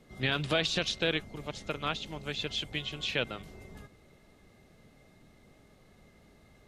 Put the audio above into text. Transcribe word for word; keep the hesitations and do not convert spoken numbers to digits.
Miałem dwadzieścia cztery, kurwa czternaście, mam dwadzieścia trzy, pięćdziesiąt siedem.